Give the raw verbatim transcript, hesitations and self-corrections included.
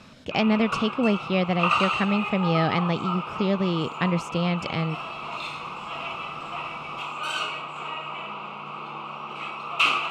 Another takeaway here that I hear coming from you and that you clearly understand and